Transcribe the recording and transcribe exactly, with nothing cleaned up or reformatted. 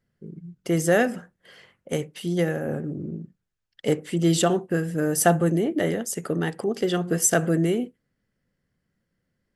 tes œuvres. Et puis, euh, et puis les gens peuvent euh, s'abonner, d'ailleurs, c'est comme un compte, les gens peuvent s'abonner.